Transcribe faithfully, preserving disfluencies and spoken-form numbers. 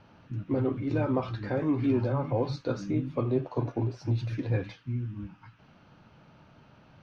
Manuela macht keinen Hehl daraus, dass sie von dem Kompromiss nicht viel hält.